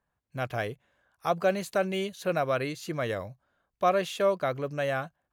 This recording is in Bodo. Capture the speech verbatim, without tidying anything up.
नाथाय आफगानिस्ताननि सोनाबारि सिमायाव पारस्य गाग्लोबनाया